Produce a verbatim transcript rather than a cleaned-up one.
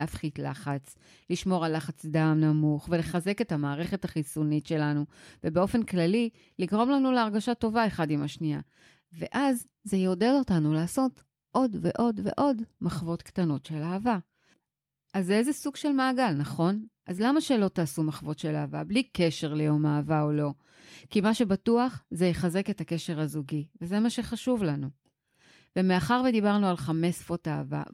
להפחית לחץ, לשמור על לחץ דם נמוך ולחזק את המערכת החיסונית שלנו, ובאופן כללי לגרום לנו להרגשה טובה אחד עם השנייה. ואז זה יעודד אותנו לעשות עוד ועוד ועוד מחוות קטנות של אהבה. אז זה איזה סוג של מעגל, נכון? אז למה שלא תעשו מחוות של אהבה, בלי קשר ליום אהבה או לא? כי מה שבטוח זה יחזק את הקשר הזוגי, וזה מה שחשוב לנו. ומאחר ודיברנו על חמש שפות אהבה,